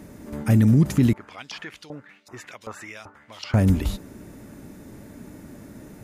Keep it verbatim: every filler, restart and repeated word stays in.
Eine mutwillige Brandstiftung ist aber sehr wahrscheinlich.